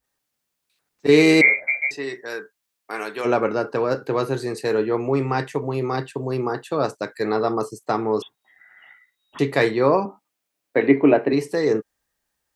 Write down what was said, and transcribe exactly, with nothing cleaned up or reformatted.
Sí, sí, eh, bueno, yo la verdad te voy a te voy a ser sincero, yo muy macho, muy macho, muy macho, hasta que nada más estamos chica y yo, película triste y en